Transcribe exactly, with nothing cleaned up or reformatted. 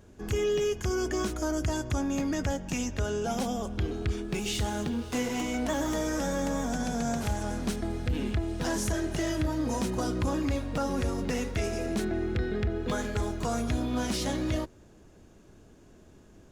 Kili koroga koroga kwa nimebaki dolo, nishampenda. Asante Mungu kwa kunipa huyo baby, maana uko nyuma shani